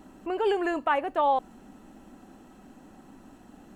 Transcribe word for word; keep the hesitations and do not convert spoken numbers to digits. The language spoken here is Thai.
มึงก็ลืมๆไปก็จบ